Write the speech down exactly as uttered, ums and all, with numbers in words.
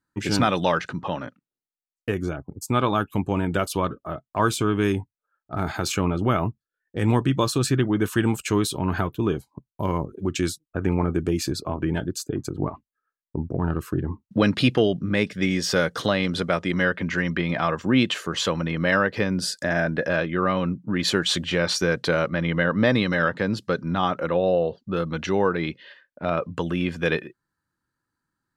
It's not a large component. Exactly. It's not a large component. That's what uh, our survey uh, has shown as well. And more people associated with the freedom of choice on how to live, uh, which is, I think, one of the bases of the United States as well. Born out of freedom. When people make these uh, claims about the American dream being out of reach for so many Americans, and uh, your own research suggests that uh, many Amer- many Americans, but not at all the majority, uh, believe that it